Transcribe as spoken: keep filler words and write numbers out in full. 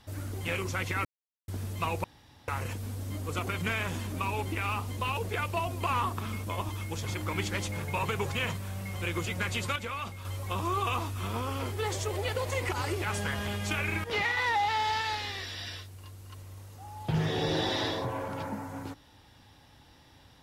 Nie ruszaj się, małpa... To zapewne małpia, małpia bomba! O, muszę szybko myśleć, bo wybuchnie. Który guzik nacisnąć? O! O! Leszczu, nie dotykaj! Jasne! Czernie!